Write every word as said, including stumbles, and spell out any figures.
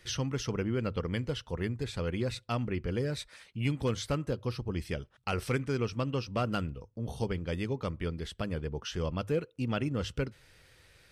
Los hombres sobreviven a tormentas, corrientes, averías, hambre y peleas y un constante acoso policial. Al frente de los mandos va Nando, un joven gallego campeón de España de boxeo amateur y marino experto.